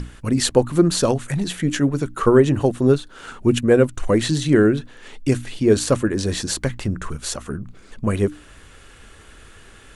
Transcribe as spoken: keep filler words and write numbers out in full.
But he spoke of himself and his future with a courage and hopefulness which men of twice his years, if he has suffered as I suspect him to have suffered, might have